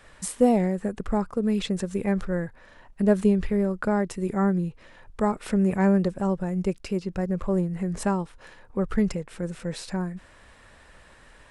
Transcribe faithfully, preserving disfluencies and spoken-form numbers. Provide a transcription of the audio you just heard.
It was there that the proclamations of the emperor and of the imperial guard to the army, brought from the island of Elba and dictated by Napoleon himself, were printed for the first time.